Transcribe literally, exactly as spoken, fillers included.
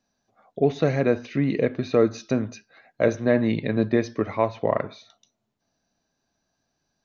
Also had a three-episode stint as nanny in The Desperate Housewives.